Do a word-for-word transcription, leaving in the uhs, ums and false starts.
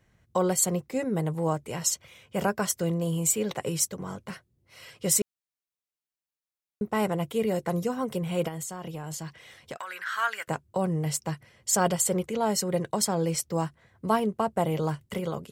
ollessani kymmenvuotias ja rakastuin niihin siltä istumalta. Jo si- päivänä kirjoitan johonkin heidän sarjaansa ja olin haljeta onnesta saada seni tilaisuuden osallistua vain paperilla trilogiaan.